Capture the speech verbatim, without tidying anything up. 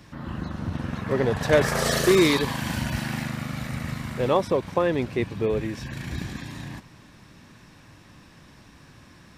We're going to test speed and also climbing capabilities.